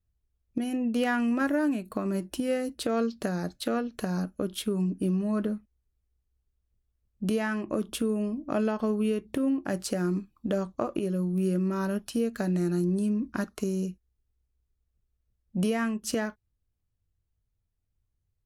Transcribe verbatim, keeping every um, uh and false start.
Min dyang ma rangi kome tye col tar col tar ocung i mwodo dyang ocung oloko wiye tung acam dok oilo wiye malo tye ka neno anyim atir dyang cak.